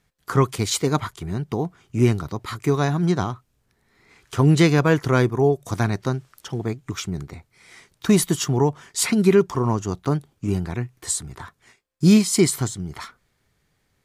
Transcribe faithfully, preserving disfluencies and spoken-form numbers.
그렇게 시대가 바뀌면 또 유행가도 바뀌어가야 합니다. 경제개발 드라이브로 고단했던 천구백육십 년대, 트위스트 춤으로 생기를 불어넣어 주었던 유행가를 듣습니다. 이 시스터즈입니다.